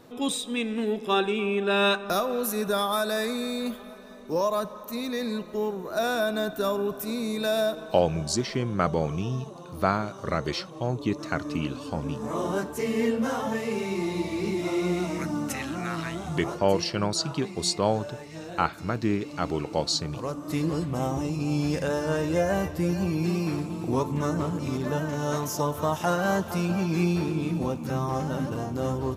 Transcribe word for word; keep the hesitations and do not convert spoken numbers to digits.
قص منه قليلا أو زد عليه ورتل القرآن ترتیلا. آموزش مبانی و روش‌های ترتیل خوانی. به کارشناسی استاد احمد ابوالقاسمی. رتل معي آياته واضمع إلى صفحاته وتعال نرتل.